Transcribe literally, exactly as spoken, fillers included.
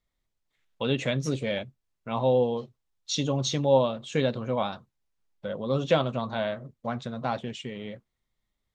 我就全自学，然后期中、期末睡在图书馆，对，我都是这样的状态完成了大学学业。